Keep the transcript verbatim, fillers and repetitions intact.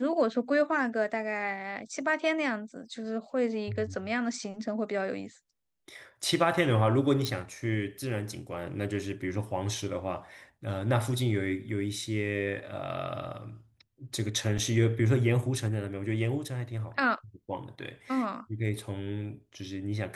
如果说规划个大概七八天的样子，就是会是一个怎么样的行程会比较有意思？七八天的话，如果你想去自然景观，那就是比如说黄石的话，呃，那附近有一有一些呃这个城市有，比如说盐湖城在那边，我觉得盐湖城还挺好嗯逛的，对，嗯。你可以从就是你想